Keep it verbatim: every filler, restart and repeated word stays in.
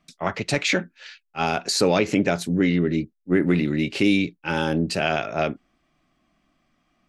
architecture. Uh, so I think that's really, really, really, really key. And uh, um,